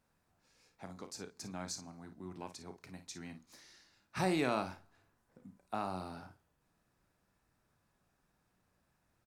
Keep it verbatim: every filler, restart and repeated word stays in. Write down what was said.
haven't got to, to know someone, we, we would love to help connect you in. Hey, uh, uh,